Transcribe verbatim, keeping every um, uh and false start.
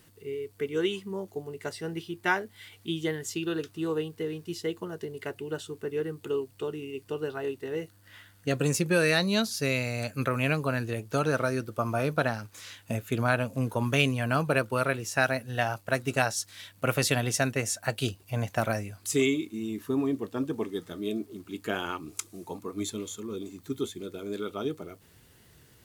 eh, periodismo, comunicación digital y ya en el ciclo lectivo veinte veintiséis con la Tecnicatura Superior en productor y director de radio y T V. Y a principio de año se reunieron con el director de Radio Tupambaé para eh, firmar un convenio, ¿no? Para poder realizar las prácticas profesionalizantes aquí, en esta radio. Sí, y fue muy importante porque también implica un compromiso no solo del instituto, sino también de la radio para